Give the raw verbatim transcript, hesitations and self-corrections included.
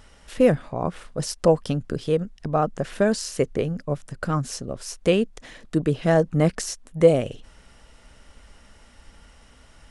Virchow was talking to him about the first sitting of the Council of State to be held next day.